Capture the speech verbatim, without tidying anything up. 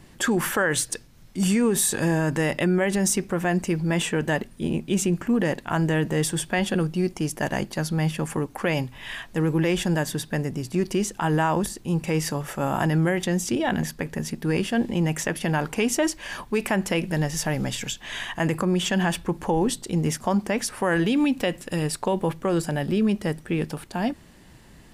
to first use uh, the emergency preventive measure that is included under the suspension of duties that I just mentioned for Ukraine. The regulation that suspended these duties allows, in case of uh, an emergency, an unexpected situation, in exceptional cases, we can take the necessary measures. And the Commission has proposed, in this context, for a limited uh, scope of products and a limited period of time,